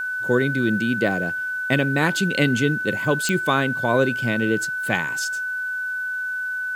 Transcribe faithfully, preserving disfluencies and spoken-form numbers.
according to Indeed data, and a matching engine that helps you find quality candidates fast.